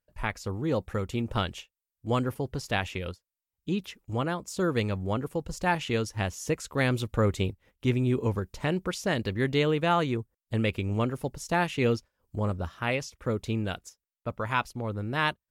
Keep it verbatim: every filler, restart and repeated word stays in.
packs a real protein punch. Wonderful Pistachios. Each one-ounce serving of Wonderful Pistachios has six grams of protein, giving you over ten percent of your daily value and making Wonderful Pistachios one of the highest protein nuts. But perhaps more than that,